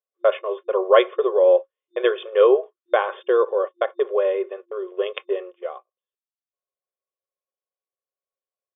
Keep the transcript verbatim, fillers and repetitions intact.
professionals that are right for the role, and there's no faster or effective way than through LinkedIn Jobs.